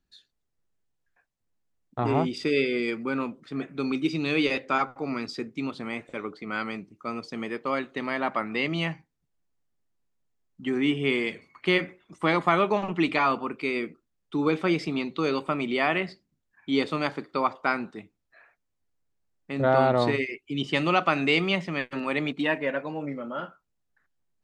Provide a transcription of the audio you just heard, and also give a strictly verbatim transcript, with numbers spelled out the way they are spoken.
Eh, Ajá. hice, bueno, se me- dos mil diecinueve ya estaba como en séptimo semestre aproximadamente. Cuando se mete todo el tema de la pandemia, yo dije que fue, fue algo complicado porque tuve el fallecimiento de dos familiares y eso me afectó bastante. Entonces, Claro. iniciando la pandemia, se me muere mi tía, que era como mi mamá.